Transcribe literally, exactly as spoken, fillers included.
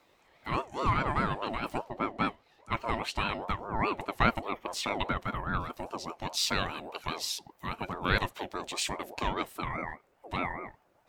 I, yeah, I don't know. I mean, I think, well, well, I can understand the worry, but the fact that you're concerned about that oil, I think is a good sign, because I think a lot of people just sort of go with their, their